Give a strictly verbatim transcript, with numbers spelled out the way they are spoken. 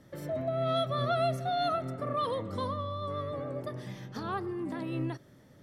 Flowers hot grow cold, and I